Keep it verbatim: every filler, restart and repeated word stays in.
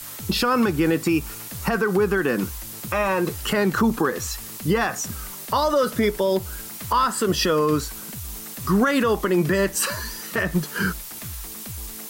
Sean McGinnity, Heather Witherden, and Ken Kupris. Yes, all those people, awesome shows, great opening bits, and